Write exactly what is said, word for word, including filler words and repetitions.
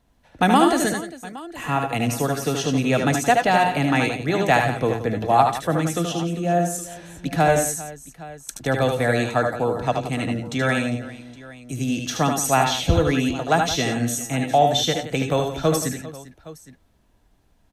My mom doesn't have any sort of social media. My stepdad and my real dad have both been blocked from my social medias because they're both very hardcore Republican, and during the Trump slash Hillary elections and all the shit they both posted